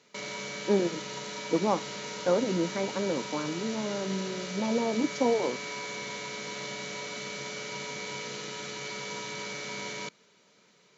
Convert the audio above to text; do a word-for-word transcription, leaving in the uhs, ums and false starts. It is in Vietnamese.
Ừm, đúng rồi. Tớ thì hay ăn ở quán, ơ, Mele Bistro ở